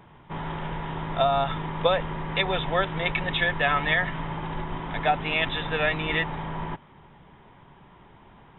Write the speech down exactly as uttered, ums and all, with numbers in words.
Uh, but it was worth making the trip down there. I got the answers that I needed.